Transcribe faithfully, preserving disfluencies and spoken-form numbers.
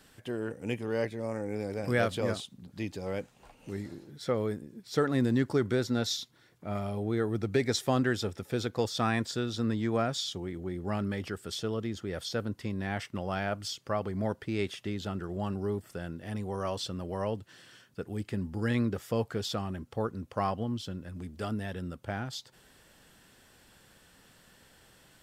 A nuclear reactor on or anything like that? We have yeah. detail, right? We so certainly in the nuclear business, uh, we are we're the biggest funders of the physical sciences in the U S We we run major facilities. We have seventeen national labs, probably more P H Ds under one roof than anywhere else in the world, that we can bring to focus on important problems, and, and we've done that in the past.